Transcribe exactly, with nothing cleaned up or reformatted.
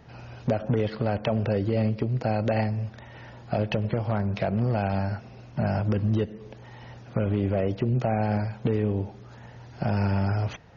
Đặc biệt là trong thời gian chúng ta đang ở trong cái hoàn cảnh là à, bệnh dịch, và vì vậy chúng ta đều à,